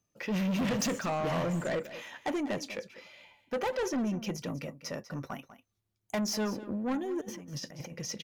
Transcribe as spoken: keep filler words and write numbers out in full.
yes, to call yes, and gripe. Right. I think that's true. But that doesn't mean kids don't get to complain. And so one of the things I think a